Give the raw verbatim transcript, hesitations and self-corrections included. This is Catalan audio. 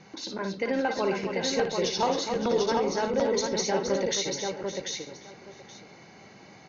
Mantenen la qualificació de sòl no urbanitzable d'especial protecció.